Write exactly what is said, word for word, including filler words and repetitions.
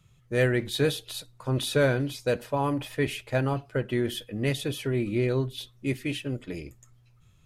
There exists concerns that farmed fish cannot produce necessary yields efficiently.